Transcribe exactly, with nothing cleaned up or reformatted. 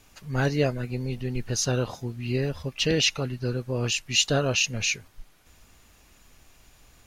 مریم اگه میدونی پسر خوبیه، خب چه اشکالی داره باهاش بیشتر آشنا شو.